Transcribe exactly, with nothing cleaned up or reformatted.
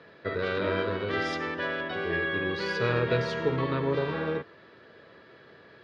debruçadas como namoradas